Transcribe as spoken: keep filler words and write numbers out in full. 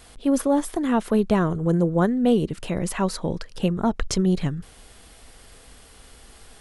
He was less than halfway down when the one maid of Kara's household came up to meet him.